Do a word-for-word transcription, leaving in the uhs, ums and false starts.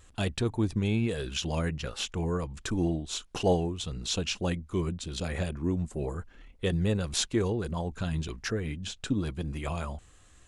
I took with me as large a store of tools, clothes, and such like goods as I had room for, and men of skill in all kinds of trades, to live in the isle.